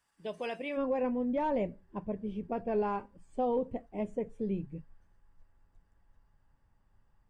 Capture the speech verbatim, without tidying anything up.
Dopo la prima guerra mondiale ha partecipato alla South Essex League.